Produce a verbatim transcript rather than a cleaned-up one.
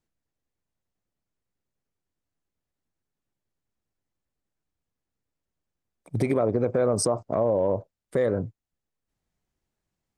بتيجي بعد كده فعلا، صح، اه اه فعلا.